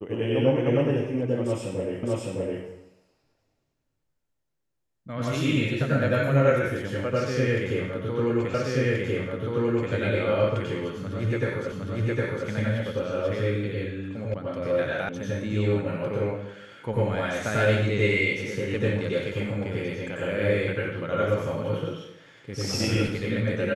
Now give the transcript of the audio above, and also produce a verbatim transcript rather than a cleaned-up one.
No, sì, giustamente abbiamo la riflessione, parce che tutto lo parce che tutto lo que le agregaba porque vos no dijiste cosas, no dijiste cosas que en años pasados el, el como cuando era un sentido o en otro, como a esta élite, esta élite mundial que como que se encarga de perturbar a los famosos, que como que quieren meter